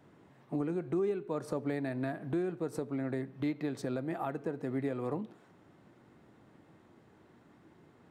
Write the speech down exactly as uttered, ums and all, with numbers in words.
உங்களுக்கு dual power சப்ளைனா என்ன, dual power சப்ளைனுடைய details எல்லாமே அடுத்தடுத்த வீடியோவில் வரும்.